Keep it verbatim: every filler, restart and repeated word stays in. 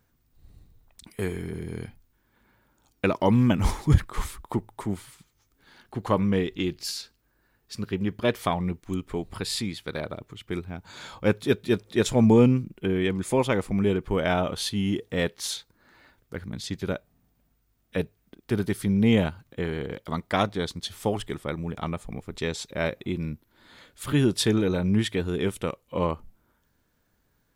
Øh, eller om man overhovedet kunne, kunne, kunne, kunne komme med et sådan rimelig bredt favnende bud på præcis, hvad det er, der er på spil her. Og jeg, jeg, jeg, jeg tror, måden, øh, jeg vil foretrække at formulere det på, er at sige, at, hvad kan man sige, det der, at det, der definerer øh, avantgarde-jazzen til forskel for alle mulige andre former for jazz, er en frihed til, eller en nysgerrighed efter at